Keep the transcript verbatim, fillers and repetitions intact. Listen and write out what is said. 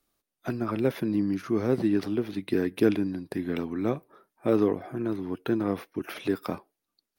Aneɣlaf n yimjuhad yeḍleb deg yiɛeggalen n tegrawla ad ruḥen ad weṭṭin ɣef Butefliqa.